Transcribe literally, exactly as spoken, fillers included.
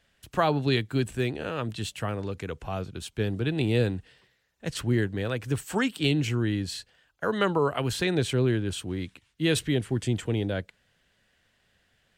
It's probably a good thing. Oh, I'm just trying to look at a positive spin. But in the end, that's weird, man. Like the freak injuries. I remember I was saying this earlier this week. E S P N fourteen twenty and